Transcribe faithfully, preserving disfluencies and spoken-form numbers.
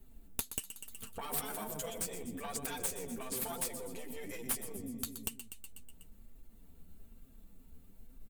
One five of twenty plus thirty plus forty will give you eighteen.